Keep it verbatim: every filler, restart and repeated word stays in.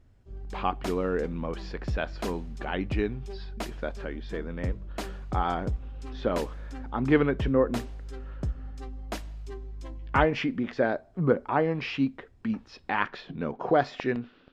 popular and most successful gaijins, if that's how you say the name. Uh, so I'm giving it to Norton. Iron Sheik beats at, but Iron Sheik beats Axe, no question.